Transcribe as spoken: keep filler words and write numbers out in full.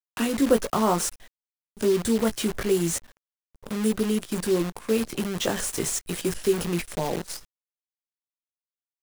I do but ask that you do what you please. Only believe you do a great injustice if you think me false.